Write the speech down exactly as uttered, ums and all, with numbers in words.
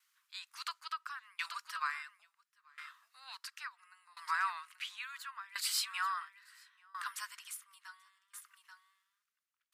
이 꾸덕꾸덕한 요거트 말고 오, 어떻게 먹는 건가요? 비율 좀 알려주시면 감사드리겠습니다.